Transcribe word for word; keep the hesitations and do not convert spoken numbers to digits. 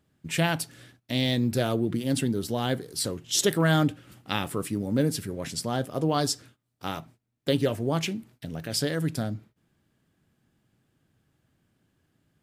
chat, and uh, we'll be answering those live. So stick around uh, for a few more minutes if you're watching this live. Otherwise, uh, thank you all for watching. And like I say every time,